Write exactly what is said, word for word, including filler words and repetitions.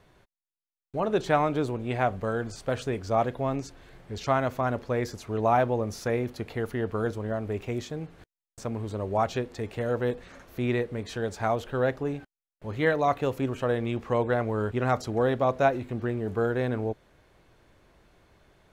One of the challenges when you have birds, especially exotic ones, is trying to find a place that's reliable and safe to care for your birds when you're on vacation. Someone who's going to watch it, take care of it, feed it, make sure it's housed correctly. Well, here at Lock Hill Feed, we're starting a new program where you don't have to worry about that. You can bring your bird in and we'll